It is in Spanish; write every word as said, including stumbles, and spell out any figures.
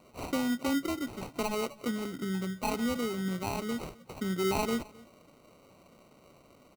se encuentra registrado en el Inventario de Humedales Singulares